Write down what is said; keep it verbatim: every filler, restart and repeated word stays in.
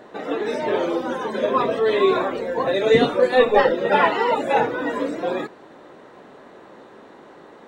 Anybody else for Edward?